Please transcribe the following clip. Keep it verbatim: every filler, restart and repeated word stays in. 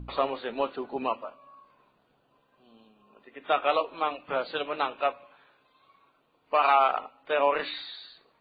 Sama saya mau dihukum apa? Hmm, jadi kita kalau memang berhasil menangkap para teroris